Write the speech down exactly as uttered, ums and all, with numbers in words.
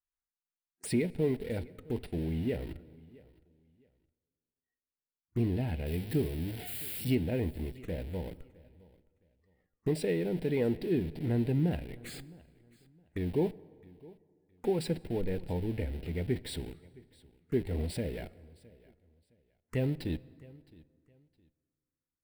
tre punkt ett och två igen. Min lärare Gun gillar inte mitt klädval. Hon säger inte rent ut, men det märks. Hugo, gå och sätt på dig ett par ordentliga byxor, brukar hon säga. Den typ